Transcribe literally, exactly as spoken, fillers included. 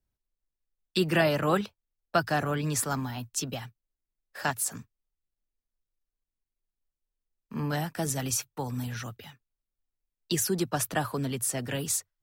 Играй роль, пока роль не сломает тебя. Хадсон. Мы оказались в полной жопе. И, судя по страху на лице Грейс,